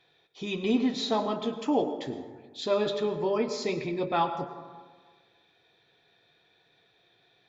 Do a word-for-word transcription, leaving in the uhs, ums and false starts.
He needed someone to talk to, so as to avoid thinking about the